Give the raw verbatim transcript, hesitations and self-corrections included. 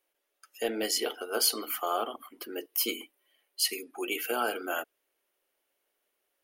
Tamaziɣt d asenfar n tmetti seg Boulifa ar Meɛmar.